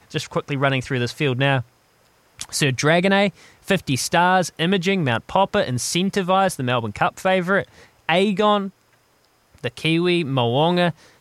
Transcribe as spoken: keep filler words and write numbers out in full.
Just quickly running through this field now. Sir Dragonet, fifty stars. Imaging, Mount Popper. Incentivize, the Melbourne Cup favourite. Aegon, the Kiwi. Moonga,